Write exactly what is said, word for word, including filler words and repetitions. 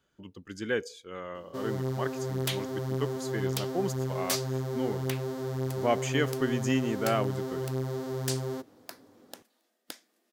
будут определять э, рынок маркетинга, может быть, не только в сфере знакомств, а ну, вообще в поведении, да, аудитории.